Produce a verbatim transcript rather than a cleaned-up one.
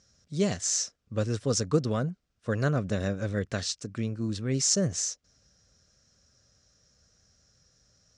Yes, but it was a good one, for none of them have ever touched the green gooseberries since.